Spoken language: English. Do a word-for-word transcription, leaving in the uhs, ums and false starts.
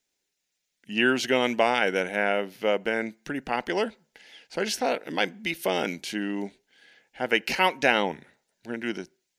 years gone by that have uh, been pretty popular. So I just thought it might be fun to have a countdown. We're going to do the